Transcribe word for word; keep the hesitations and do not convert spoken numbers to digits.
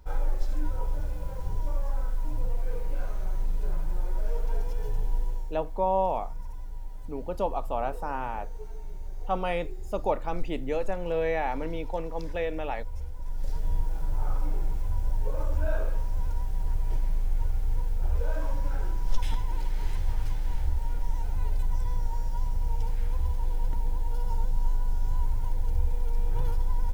แล้วก็หนูก็จบอักษรศาสตร์ทำไมสะกดคำผิดเยอะจังเลยอ่ะมันมีคนคอมเพลนมาหลาย